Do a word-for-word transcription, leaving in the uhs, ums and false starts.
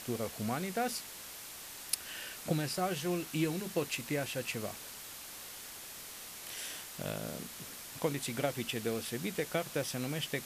Humanitas, cu mesajul: eu nu pot citi așa ceva. Condiții grafice deosebite, cartea se numește